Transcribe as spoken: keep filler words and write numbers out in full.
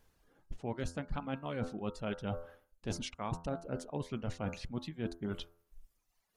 Vorgestern kam ein neuer Verurteilter, dessen Straftat als ausländerfeindlich motiviert gilt.